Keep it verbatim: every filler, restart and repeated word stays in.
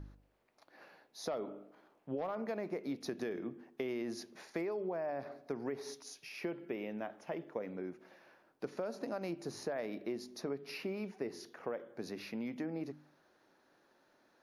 So what I'm going to get you to do is feel where the wrists should be in that takeaway move. The first thing I need to say is to achieve this correct position, you do need to